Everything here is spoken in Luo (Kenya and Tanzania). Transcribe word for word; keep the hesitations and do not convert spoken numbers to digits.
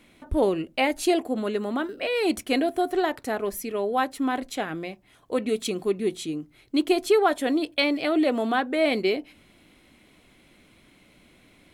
Apple e achiel kuom olemo mamit kendo thoth laktar osiro wach mar chame odiochieng' kodiochieng' nikech iwacho ni en e olemo ma bende